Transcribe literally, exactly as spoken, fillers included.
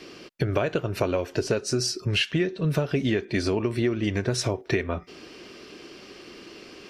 Im weiteren Verlauf des Satzes umspielt und variiert die Solovioline das Hauptthema.